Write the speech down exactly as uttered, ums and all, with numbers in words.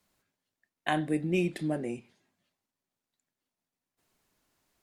And we need money.